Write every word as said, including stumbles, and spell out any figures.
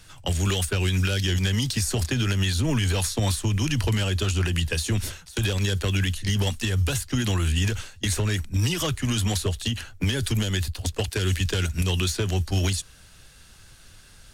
En voulant faire une blague à une amie qui sortait de la maison en lui versant un seau d'eau du premier étage de l'habitation, ce dernier a perdu l'équilibre et a basculé dans le vide. Il s'en est miraculeusement sorti, mais a tout de même été transporté à l'hôpital Nord de Sèvres pour